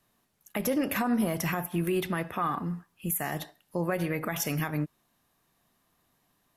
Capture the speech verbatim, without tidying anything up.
"I didn't come here to have you read my palm," he said, already regretting having